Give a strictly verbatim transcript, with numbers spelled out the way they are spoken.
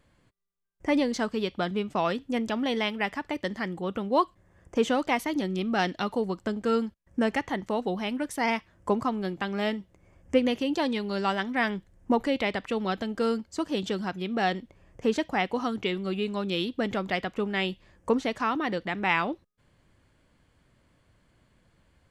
Thế nhưng sau khi dịch bệnh viêm phổi nhanh chóng lây lan ra khắp các tỉnh thành của Trung Quốc, thì số ca xác nhận nhiễm bệnh ở khu vực Tân Cương, nơi cách thành phố Vũ Hán rất xa, cũng không ngừng tăng lên. Việc này khiến cho nhiều người lo lắng rằng, một khi trại tập trung ở Tân Cương xuất hiện trường hợp nhiễm bệnh, thì sức khỏe của hơn triệu người Duy Ngô Nhĩ bên trong trại tập trung này cũng sẽ khó mà được đảm bảo.